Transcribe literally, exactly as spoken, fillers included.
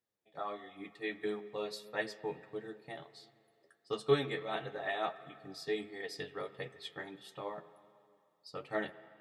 all your YouTube, Google Plus, Facebook, Twitter accounts. So let's go ahead and get right into the app. You can see here it says rotate the screen to start. So turn it